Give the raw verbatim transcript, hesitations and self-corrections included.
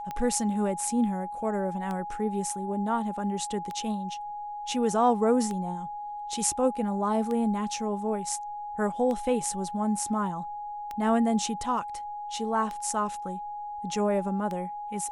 A person who had seen her a quarter of an hour previously would not have understood the change. She was all rosy now. She spoke in a lively and natural voice. Her whole face was one smile. Now and then she talked. She laughed softly. The joy of a mother is